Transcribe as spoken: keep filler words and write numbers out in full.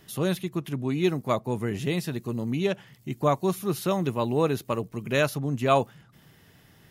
Ações que contribuíram com a convergência da economia e com a construção de valores para o progresso mundial.